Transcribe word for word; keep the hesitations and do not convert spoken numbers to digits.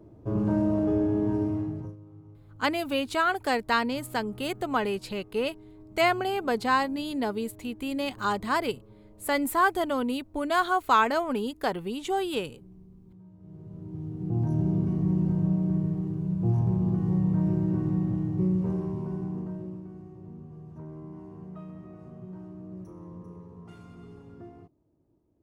અને વેચાણકર્તાને સંકેત મળે છે કે તેમણે બજારની નવી સ્થિતિને આધારે સંસાધનોની પુનઃફાળવણી કરવી જોઈએ.